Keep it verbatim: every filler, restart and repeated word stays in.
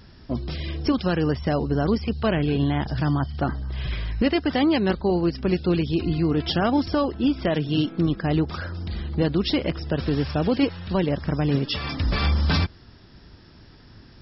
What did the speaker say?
Ці ўтварылася ў Беларусі паралельнае грамадства. Гэтае пытанне абмяркоўваюць палітолагі Юры Чавусаў і Сергей Николюк. Вядучы экспертызы «Свабоды» Валер Карвалевич.